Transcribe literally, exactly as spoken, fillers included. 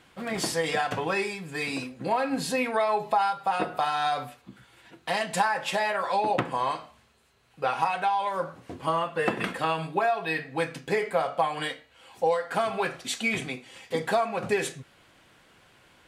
Let me see, I believe the one zero five five five anti-chatter oil pump, the high dollar pump, and it come welded with the pickup on it, or it come with, excuse me, it come with this